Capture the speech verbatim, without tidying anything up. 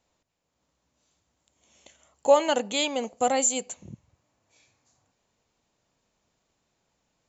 conor гейминг паразит